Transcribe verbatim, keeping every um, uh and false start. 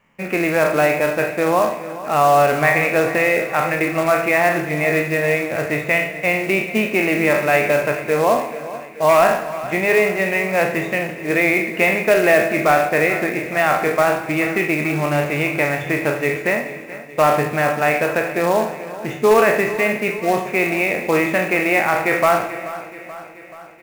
के लिए भी अप्लाई कर सकते हो। और मैकेनिकल से आपने डिप्लोमा किया है तो जूनियर इंजीनियरिंग असिस्टेंट एनडीटी के लिए भी अप्लाई कर सकते हो। और junior engineering assistant grade chemical lab की बात करें तो इसमें आपके पास बीएससी डिग्री होना चाहिए केमिस्ट्री सब्जेक्ट से, तो आप इसमें अप्लाई कर सकते हो। स्टोर असिस्टेंट की पोस्ट के लिए पोजीशन के लिए आपके पास